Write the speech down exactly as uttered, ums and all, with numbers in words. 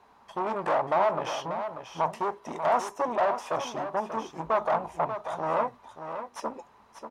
frühen Germanischen markiert die erste Lautverschiebung den Übergang von Prä zum